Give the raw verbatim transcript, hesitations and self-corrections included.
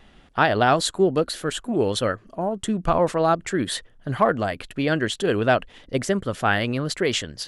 I allow schoolbooks for schools are all too powerful, obtruse, and hard-like to be understood without exemplifying illustrations.